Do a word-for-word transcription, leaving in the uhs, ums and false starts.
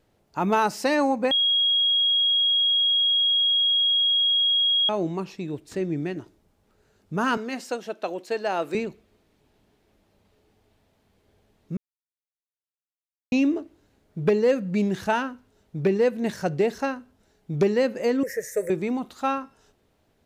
המעשה הוא בין... הוא מה שיוצא ממנה. מה המסר שאתה רוצה להעביר? בלב בנך, בלב נכדיך, בלב אלו שסובבים אותך,